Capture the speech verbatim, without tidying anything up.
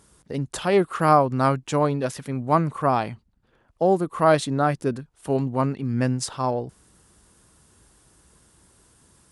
The entire crowd now joined as if in one cry. All the cries united formed one immense howl.